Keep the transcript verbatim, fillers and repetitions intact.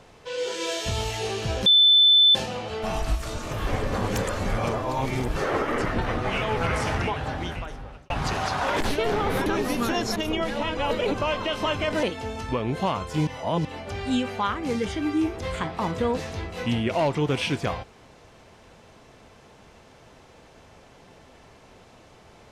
文化精华，以华人的声音看澳洲，以澳洲的视角